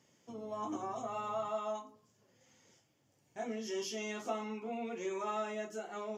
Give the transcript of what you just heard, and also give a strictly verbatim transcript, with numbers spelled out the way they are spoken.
الله همج شيخا بو رواية أو